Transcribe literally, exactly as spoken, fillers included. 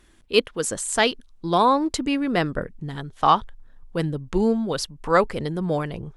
It was a sight long to be remembered, Nan thought, when the boom was broken in the morning.